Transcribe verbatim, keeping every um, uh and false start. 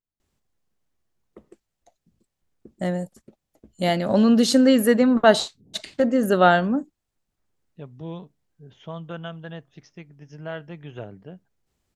Evet. Yani onun dışında izlediğim başka dizi var mı? Ya bu e, son dönemde Netflix'teki diziler de güzeldi.